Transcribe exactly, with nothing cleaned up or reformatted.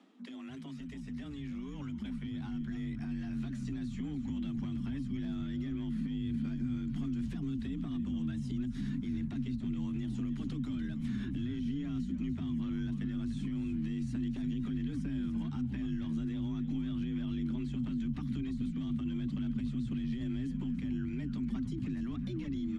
L'intensité ces derniers jours, le préfet a appelé à la vaccination au cours d'un point de presse où il a également fait euh, preuve de fermeté par rapport aux vaccins. Il n'est pas question de revenir sur le protocole. Les J A soutenus par la Fédération des syndicats agricoles des Deux-Sèvres appellent leurs adhérents à converger vers les grandes surfaces de Parthenay ce soir afin de mettre la pression sur les G M S pour qu'elles mettent en pratique la loi Egalim.